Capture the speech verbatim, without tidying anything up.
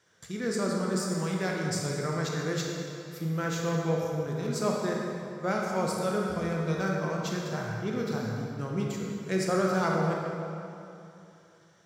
خیر سازمان سیمایی در اینستاگرامش نوشت فیلمش را با خون دل ساخته و خواستار پایان دادن به آنچه تحقیر و تهدید نامید شد. اظهارات عوامل